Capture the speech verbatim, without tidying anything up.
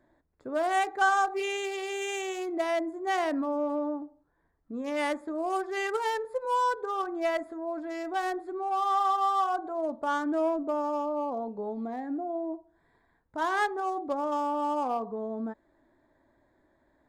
Człeka winien znemu. Nie służyłem z młodu, nie służyłem z młodu Panu Bogu memu, Panu Bogu memu.